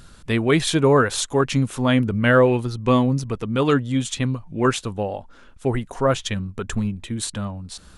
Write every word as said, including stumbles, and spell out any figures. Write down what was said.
They wasted o'er a scorching flame the marrow of his bones, but the miller used him worst of all, for he crushed him between two stones.